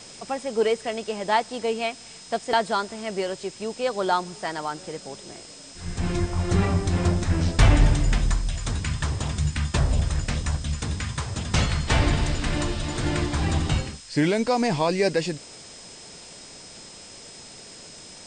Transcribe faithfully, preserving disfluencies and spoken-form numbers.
सफर से गुरेज करने की हिदायत की गई है। तफसीलात जानते हैं ब्यूरो चीफ यू के गुलाम हुसैन अवान की रिपोर्ट में। श्रीलंका में हालिया दहशत